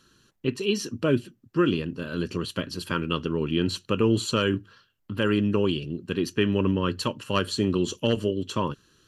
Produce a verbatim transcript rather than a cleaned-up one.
It is both brilliant that A Little Respect has found another audience, but also very annoying that it's been one of my top five singles of all time.